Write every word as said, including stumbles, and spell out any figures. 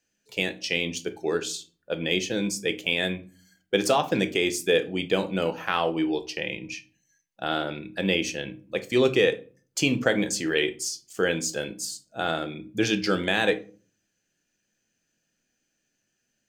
can't change the course of nations. They can, but it's often the case that we don't know how we will change um, a nation. Like if you look at teen pregnancy rates, for instance, um, there's a dramatic